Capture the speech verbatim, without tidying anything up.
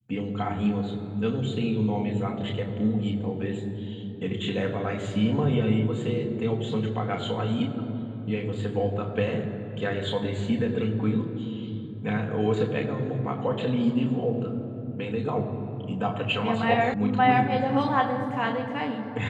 vira um carrinho assim. Eu não sei o nome exato, acho que é buggy, talvez. Ele te leva lá em cima e aí você tem a opção de pagar só a ida, e aí você volta a pé, que aí é só descida, é tranquilo, né? Ou você pega um pacote ali, ida e volta. Bem legal. E dá pra tirar Meu umas fotos maior, muito maior medo bonitas. é rolar da escada e cair.